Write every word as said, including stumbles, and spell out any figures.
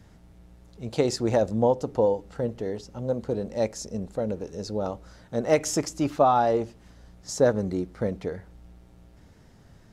in case we have multiple printers, I'm going to put an X in front of it as well, an X sixty-five seventy printer.